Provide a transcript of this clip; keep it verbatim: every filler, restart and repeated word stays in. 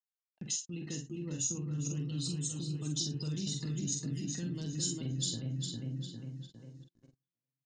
Explicativa sobre els requisits compensatoris que justifiquen la dispensa.